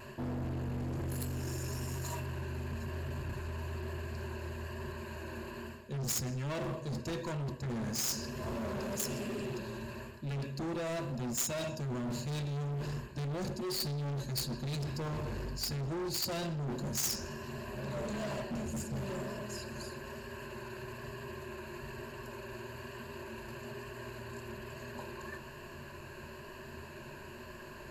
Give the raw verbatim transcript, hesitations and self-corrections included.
El Señor esté con ustedes. Lectura del Santo Evangelio de nuestro Señor Jesucristo según San Lucas.